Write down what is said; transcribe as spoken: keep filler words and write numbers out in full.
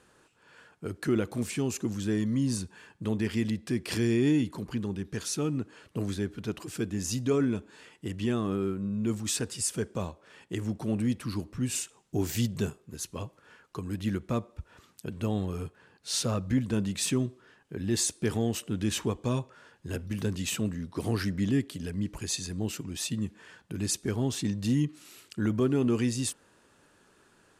que la confiance que vous avez mise dans des réalités créées, y compris dans des personnes dont vous avez peut-être fait des idoles, eh bien, euh, ne vous satisfait pas et vous conduit toujours plus au vide, n'est-ce pas? Comme le dit le pape dans euh, sa bulle d'indiction, l'espérance ne déçoit pas, la bulle d'indiction du grand jubilé qu'il a mis précisément sous le signe de l'espérance. Il dit « Le bonheur ne résiste